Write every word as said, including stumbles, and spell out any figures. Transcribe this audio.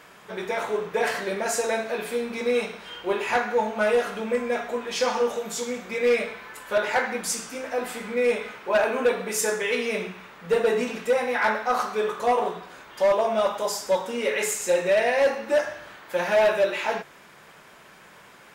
بتاخد دخل مثلا ألفين جنيه والحج هم هياخدوا منك كل شهر خمسمائة جنيه، فالحج بستين ألف جنيه وقالوا لك بسبعين، ده بديل تاني عن أخذ القرض. طالما تستطيع السداد فهذا الحج